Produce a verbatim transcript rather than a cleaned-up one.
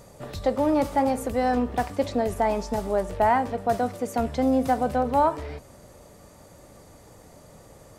Szczególnie cenię sobie praktyczność zajęć na W S B. Wykładowcy są czynni zawodowo.